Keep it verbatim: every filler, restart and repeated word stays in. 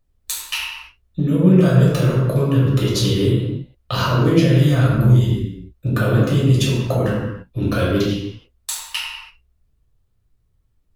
N'obu ndaaba ntarikukunda bitekyeere ahabw'enjara eyangwire nkaba ntiine ky'okukora nkabirya.